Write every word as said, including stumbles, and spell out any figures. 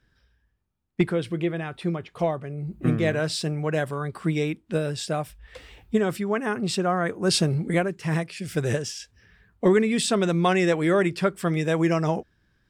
because we're giving out too much carbon and mm. get us and whatever and create the stuff. You know, if you went out and you said, all right, listen, we got to tax you for this, or we're going to use some of the money that we already took from you that we don't know